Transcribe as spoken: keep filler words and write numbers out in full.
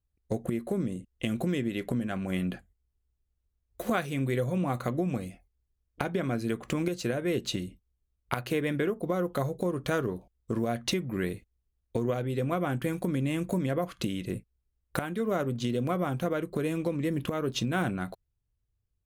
okwikumi enkumi ibiri kumi na mwenda. Kuhahingwireho mwaka gumwe, Abiya amazire kutunga ekirabo eki, akebembera okubarukaho kw'orutaro rwa Tigre orwabiiremu abantu enkumi n'enkumi abahutiire kandi orwarugiiremu abantu abarikurenga omuri emitwaro kinaana